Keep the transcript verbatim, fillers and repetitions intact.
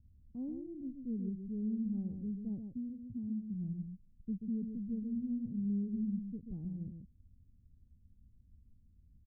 All he understood with willing heart was that she was kind to him, that she had forgiven him and made him sit by her.